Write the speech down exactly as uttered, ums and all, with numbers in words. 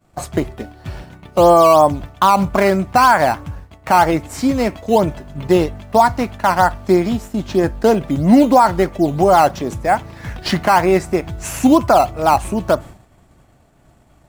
aspecte. Amprentarea care ține cont de toate caracteristicile tălpii, nu doar de curbura acestea, și care este o sută la sută